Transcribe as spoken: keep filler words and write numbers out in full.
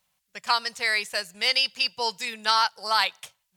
The commentary says many people do not like